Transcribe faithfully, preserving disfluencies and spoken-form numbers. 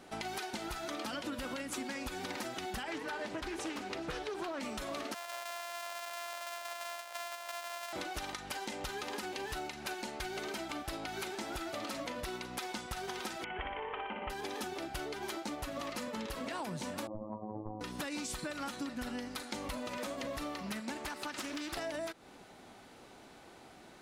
alături de băieții mei, de aici la repetiții, pentru voi. Ia-uzi! Pe aici, pe la Dunăre, ne merg afacerile.